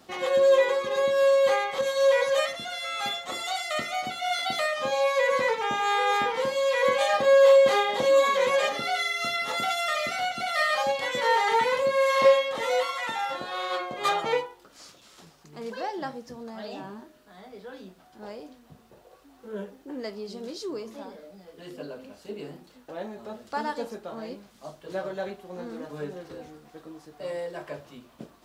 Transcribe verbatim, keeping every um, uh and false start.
Elle est belle la ritournelle. Oui. Là, hein. Ouais, elle est jolie. Oui. Ouais. Vous ne l'aviez jamais jouée, ça. Et celle-là, c'est bien. Ouais, mais pas, pas, pas la tout à fait pareil. Oui. La, la ritournelle de la fin, ouais. je ne la connaissais pas. Et la Cathy.